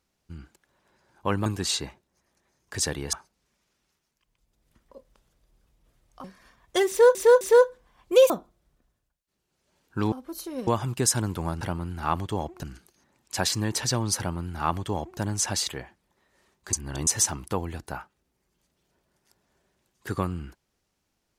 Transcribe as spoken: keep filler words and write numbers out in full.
음, 얼마인 듯이 그 자리에 은수, 수, 수, 니소. 루와 함께 사는 동안 사람은 아무도 없던, 자신을 찾아온 사람은 아무도 없다는 사실을 그는 새삼 떠올렸다. 그건